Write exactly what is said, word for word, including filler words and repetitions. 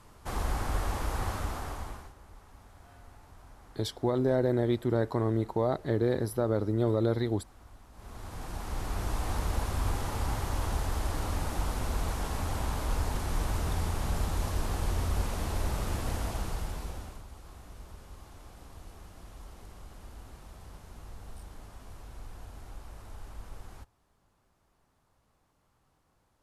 Eskualdearen egitura ekonomikoa ere ez da berdina udalerri guztietan.